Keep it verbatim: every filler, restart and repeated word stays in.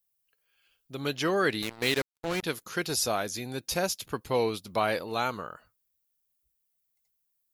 The majority made a point of criticizing the test proposed by Lamer.